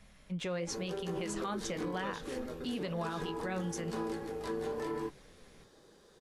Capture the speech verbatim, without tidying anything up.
enjoys making his haunted laugh, even while he groans and